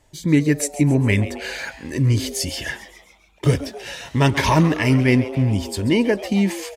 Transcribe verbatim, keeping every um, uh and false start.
ich mir jetzt im Moment nicht sicher. Gut, man kann einwenden, nicht so negativ.